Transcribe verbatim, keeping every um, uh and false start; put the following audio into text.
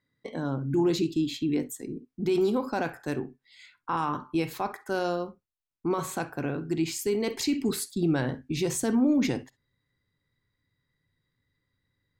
důležitější věci denního charakteru. A je fakt masakr, když si nepřipustíme, že se může.